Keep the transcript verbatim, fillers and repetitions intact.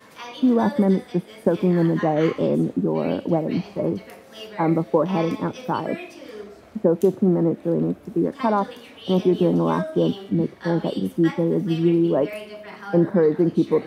few last moments just soaking in the day in your wedding space um, before heading outside. So fifteen minutes really needs to be your cutoff. And if you're doing a last dance, make sure that your D J is really like encouraging people